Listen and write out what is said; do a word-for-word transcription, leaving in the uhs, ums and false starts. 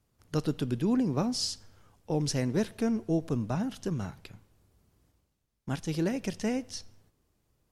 dat het de bedoeling was om zijn werken openbaar te maken. Maar tegelijkertijd